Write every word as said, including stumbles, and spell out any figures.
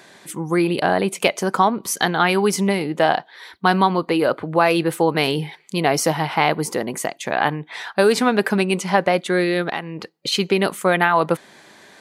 really early to get to the comps. And I always knew that my mum would be up way before me, you know, so her hair was done, et cetera. And I always remember coming into her bedroom and she'd been up for an hour before.